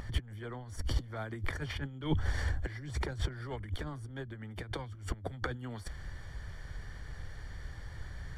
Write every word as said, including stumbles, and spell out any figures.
C'est une violence qui va aller crescendo jusqu'à ce jour du quinze mai deux mille quatorze où son compagnon